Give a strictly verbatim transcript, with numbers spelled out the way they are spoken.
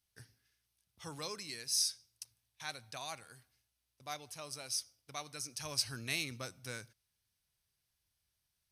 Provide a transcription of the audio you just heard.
Herodias had a daughter. The Bible tells us, the Bible doesn't tell us her name, but the